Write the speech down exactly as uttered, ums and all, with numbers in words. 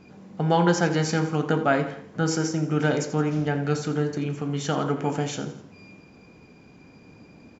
Among the suggestions floated by nurses included exposing younger students to information on the profession